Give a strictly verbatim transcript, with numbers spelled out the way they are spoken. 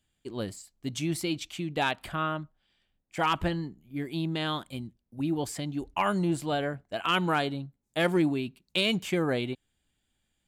list, the juice h q dot com. Drop in your email and we will send you our newsletter that I'm writing every week and curating.